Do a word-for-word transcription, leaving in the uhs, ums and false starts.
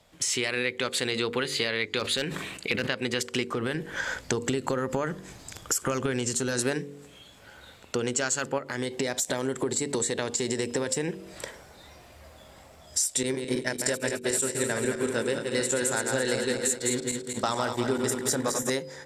শেয়ারের একটি অপশান, এই যে উপরে শেয়ারের একটি অপশান, এটাতে আপনি জাস্ট ক্লিক করবেন। তো ক্লিক করার পর স্ক্রল করে নিচে চলে আসবেন। তো নিচে আসার পর আমি একটি অ্যাপস ডাউনলোড করেছি, তো সেটা হচ্ছে এই যে দেখতে পাচ্ছেন স্ট্রিম। এই অ্যাপসটি আপনাকে প্লে স্টোর থেকে ডাউনলোড করতে হবে। প্লে স্টোরে সার্চ করে লিখবেন স্ট্রিম বা আমার ভিডিও ডেসক্রিপশন বক্সে